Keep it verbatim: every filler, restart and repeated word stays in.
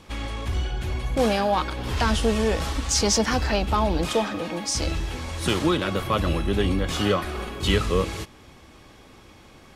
互联网、大数据，其实它可以帮我们做很多东西。所以未来的发展，我觉得应该是要结合